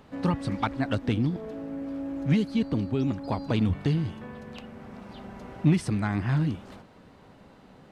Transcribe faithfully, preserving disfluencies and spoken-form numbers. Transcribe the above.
ទ្រព្យសម្បត្តិអ្នកដទៃនោះវាជាទង្វើមិនគប្បីនោះទេនេះសំណាងហើយ